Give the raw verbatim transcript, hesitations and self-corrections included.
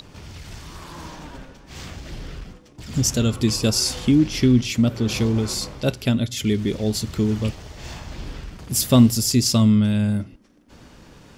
Instead of these just huge, huge metal shoulders. That can actually be also cool, but it's fun to see some uh,